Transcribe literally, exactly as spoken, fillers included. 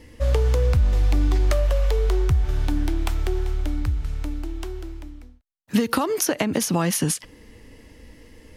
Willkommen zu M S Voices.